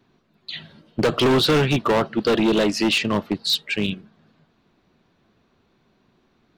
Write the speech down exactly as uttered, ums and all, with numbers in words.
the closer he got to the realization of his dream.